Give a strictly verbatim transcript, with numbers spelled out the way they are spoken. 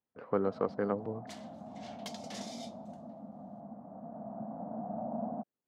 فل صوص، إيه الأخبار؟